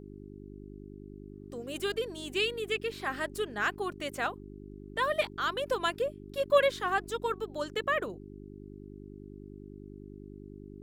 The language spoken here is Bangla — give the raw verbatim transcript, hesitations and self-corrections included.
তুমি যদি নিজেই নিজেকে সাহায্য না করতে চাও, তাহলে আমি তোমাকে কি করে সাহায্য করব বলতে পারো?